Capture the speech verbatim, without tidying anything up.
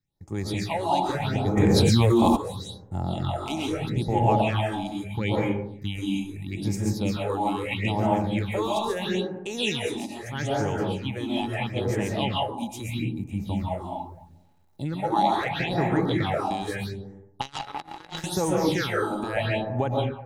With U F Os, uh, people automatically equate the existence of or the acknowledgement of U F Os and aliens, extraterrestrials, even people say, oh, E T, E T phone call. And the more I kind of read about this, I'm so sure that what